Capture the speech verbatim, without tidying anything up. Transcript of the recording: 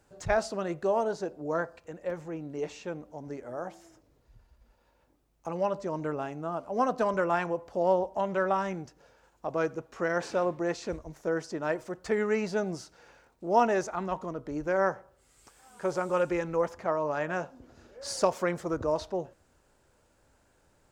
testimony, God is at work in every nation on the earth. And I wanted to underline that. I wanted to underline what Paul underlined about the prayer celebration on Thursday night for two reasons. One is I'm not going to be there because I'm going to be in North Carolina suffering for the gospel.